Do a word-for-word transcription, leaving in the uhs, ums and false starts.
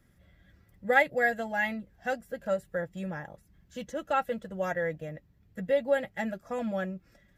right where the line hugs the coast for a few miles. She took off into the water again. The big one and the calm one